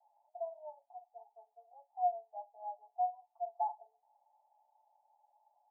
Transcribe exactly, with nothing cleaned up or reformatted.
Premio Cortés desde lucha desde hace varios años contra el